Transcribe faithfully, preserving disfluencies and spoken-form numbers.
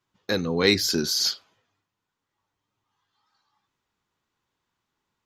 An oasis.